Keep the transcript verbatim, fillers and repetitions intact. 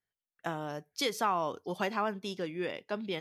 呃介绍我回台湾的第一个月跟别